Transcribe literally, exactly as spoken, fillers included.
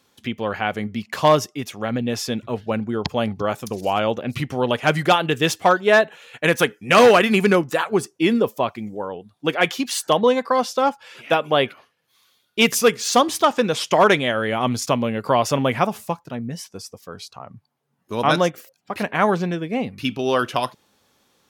people are having because it's reminiscent of when we were playing Breath of the Wild and people were like, have you gotten to this part yet? And it's like, no, I didn't even know that was in the fucking world. Like I keep stumbling across stuff yeah, that like, it's like some stuff in the starting area I'm stumbling across and I'm like, how the fuck did I miss this the first time? Well, I'm like fucking hours into the game. People are talking